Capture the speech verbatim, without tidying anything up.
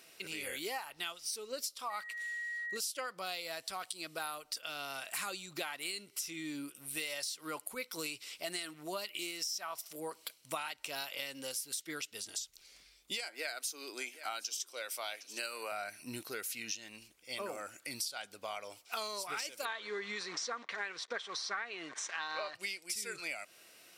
in here. Yeah. Now, so let's talk. Let's start by uh, talking about uh, how you got into this real quickly, and then what is South Fork Vodka and the, the spirits business? Yeah, yeah, absolutely. Yeah, uh, just to clarify, no uh, nuclear fusion in oh. or inside the bottle. Oh, I thought you were using some kind of special science. Uh, well, we we to... certainly are.